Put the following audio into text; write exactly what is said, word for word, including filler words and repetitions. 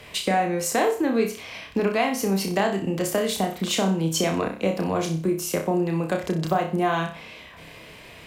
вещами связывать, но ругаемся мы всегда на достаточно отвлеченные темы. Это может быть, я помню, мы как-то два дня